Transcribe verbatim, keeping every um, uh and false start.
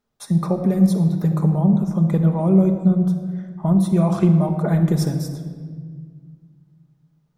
ist in Koblenz unter dem Kommando von Generalleutnant Hans-Joachim Mack eingesetzt.